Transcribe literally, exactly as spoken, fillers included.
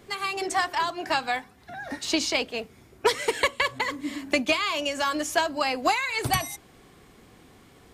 The Hangin' Tough album cover. She's shaking. The gang is on the subway. Where is that...